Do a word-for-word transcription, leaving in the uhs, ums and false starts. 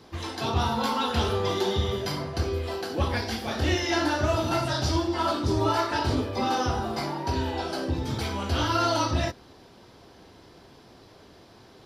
kama mwana dhambi, wakajifanyia na roho za chuma, mtu akatupa.